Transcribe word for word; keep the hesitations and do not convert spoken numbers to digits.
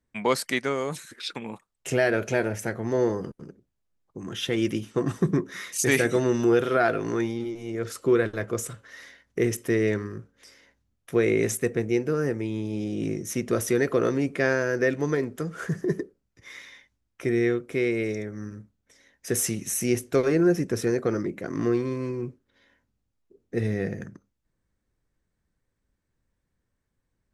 un bosque y todo. Como, Claro, claro, está como, como shady, como, está sí, como muy raro, muy oscura la cosa. Este, pues dependiendo de mi situación económica del momento, creo que, mm, o sea, si, si estoy en una situación económica muy, eh,